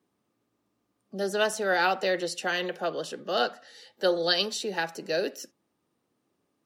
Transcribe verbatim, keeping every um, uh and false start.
Those of us who are out there just trying to publish a book, the lengths you have to go to